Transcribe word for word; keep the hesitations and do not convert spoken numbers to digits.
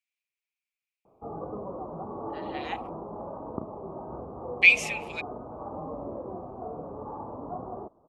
Uhum. Pensilvânia.